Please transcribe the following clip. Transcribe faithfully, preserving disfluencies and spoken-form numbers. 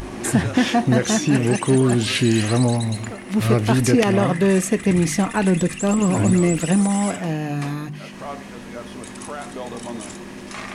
Merci beaucoup, je suis vraiment Vous faites partie alors de cette émission Allô Docteur, oui. On est vraiment... Euh,